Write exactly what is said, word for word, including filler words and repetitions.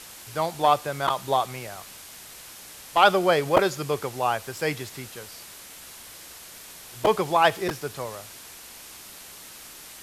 Don't blot them out, blot me out. By the way, what is the book of life? The sages teach us. The book of life is the Torah.